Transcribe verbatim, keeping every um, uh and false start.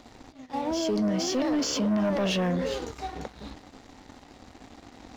Сильно, сильно, сильно обожаю.